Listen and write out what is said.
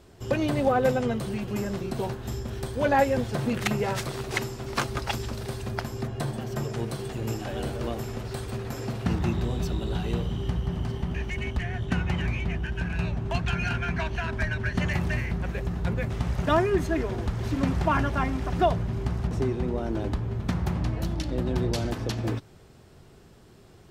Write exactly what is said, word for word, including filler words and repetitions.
Paniniwala lang ng tribo yan dito. Wala yan sa Biblia. Nasa loob yung dalawa. Hindi doon sa malayo. Tinitiis namin ang init na tao. Huwag kang lamang kausapin ng presidente. Ande, ande. Dahil sa'yo, sinumpa na tayong tatlo. Kasi liwanag. Yan yung liwanag sa puso.